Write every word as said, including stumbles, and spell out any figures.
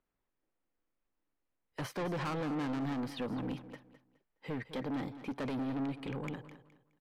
Jag stod i hallen mellan hennes rum och mitt, hukade mig, tittade in genom nyckelhålet.